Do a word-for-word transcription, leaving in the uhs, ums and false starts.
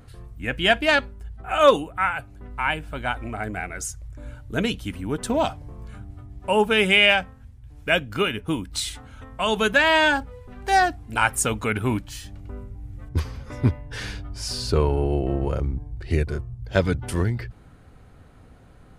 Yep, yep, yep. Oh, uh, I've forgotten my manners. Let me give you a tour. Over here, the good hooch. Over there, the not so good hooch. So, I'm here to have a drink?